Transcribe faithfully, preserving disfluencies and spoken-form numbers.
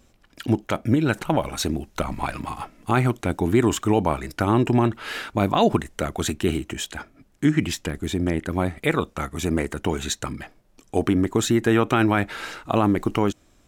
Mutta millä tavalla se muuttaa maailmaa? Aiheuttaako virus globaalin taantuman vai vauhdittaako se kehitystä? Yhdistääkö se meitä vai erottaako se meitä toisistamme? Opimmeko siitä jotain vai alammeko toistaan?